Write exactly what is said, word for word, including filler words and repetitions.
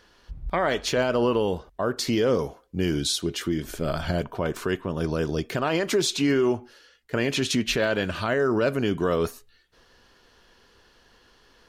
All right, Chad, a little R T O news, which we've uh, had quite frequently lately. Can I interest you, can I interest you, Chad, in higher revenue growth